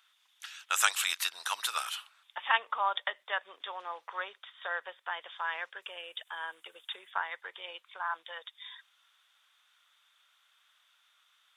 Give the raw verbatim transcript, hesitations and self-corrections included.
Now, thankfully, it didn't come to that. Thank God it didn't, Donal. Great service by the fire brigade. Um, there was two fire brigades landed.